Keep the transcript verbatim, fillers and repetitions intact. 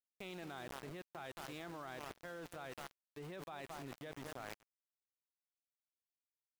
Canaanites, the Hittites, the Amorites, the Perizzites, the Hivites, and the Jebusites.